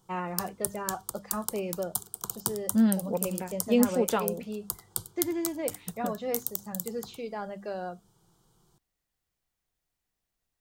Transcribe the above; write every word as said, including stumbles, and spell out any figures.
啊，然后一个叫 account payable， 就是我们可以简称它为 A P。对对对对对，然后我就会时常就是去到那个